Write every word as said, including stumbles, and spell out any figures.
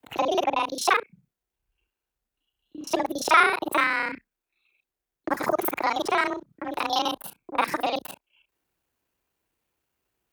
כללי לגבי הגישה, שמקדישה את הנוכחות הסקרנית שלנו, המתעניינת והחברית.